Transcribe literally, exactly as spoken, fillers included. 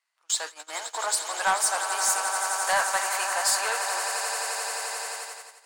El procediment correspondrà al servici de verificació i